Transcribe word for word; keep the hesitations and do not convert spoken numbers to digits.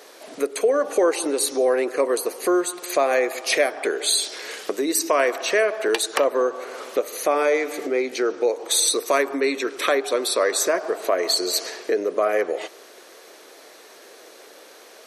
The Torah portion this morning covers the first five chapters. These five chapters cover the five major books, the five major types, I'm sorry, sacrifices in the Bible.